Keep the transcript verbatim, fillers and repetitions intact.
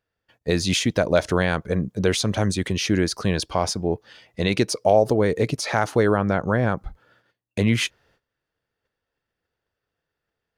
is you shoot that left ramp, and there's sometimes you can shoot it as clean as possible, and it gets all the way, it gets halfway around that ramp, and you sh-